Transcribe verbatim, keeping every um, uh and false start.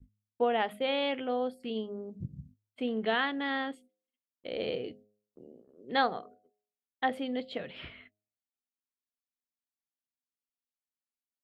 por hacerlo, sin sin ganas, eh, no, así no es chévere.